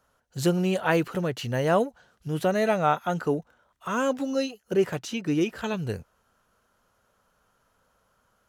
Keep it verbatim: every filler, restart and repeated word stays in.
जोंनि आय फोरमायथियाव नुजानाय राङा आंखौ आबुङै रैखाथि गैयै खालामदों।